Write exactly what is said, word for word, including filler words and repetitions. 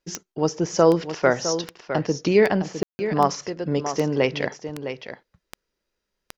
was dissolved was first, dissolved first and the deer and civet musk mixed in later. Mixed in later.